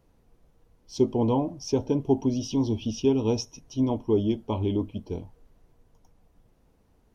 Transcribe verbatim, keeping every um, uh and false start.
Cependant, certaines propositions officielles restent inemployées par les locuteurs.